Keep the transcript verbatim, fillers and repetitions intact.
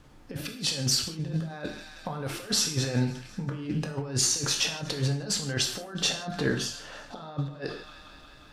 Ephesians, we did that on the first season. We there was six chapters. In this one, there's four chapters. Uh, but